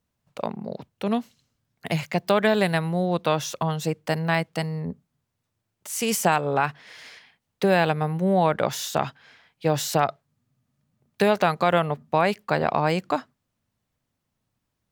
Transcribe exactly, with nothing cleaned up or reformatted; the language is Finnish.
on muuttunut. Ehkä todellinen muutos on sitten näiden sisällä työelämän muodossa, jossa työltä on kadonnut paikka ja aika